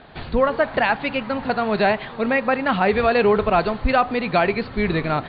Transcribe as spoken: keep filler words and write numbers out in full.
थोड़ा सा ट्रैफिक एकदम खत्म हो जाए और मैं एक बारी ना हाईवे वाले रोड पर आ जाऊँ, फिर आप मेरी गाड़ी की स्पीड देखना।